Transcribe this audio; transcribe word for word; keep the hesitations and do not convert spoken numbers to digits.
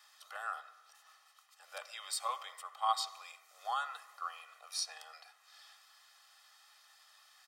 barren, and that he was hoping for possibly one grain of sand.